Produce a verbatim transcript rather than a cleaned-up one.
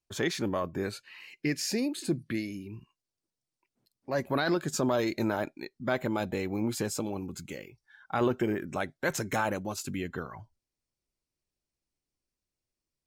conversation about this. It seems to be like when I look at somebody in I, back in my day, when we said someone was gay, I looked at it like that's a guy that wants to be a girl.